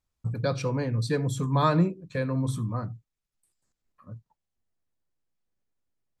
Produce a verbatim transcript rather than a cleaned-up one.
che piaccia o meno, sia ai musulmani che ai non musulmani.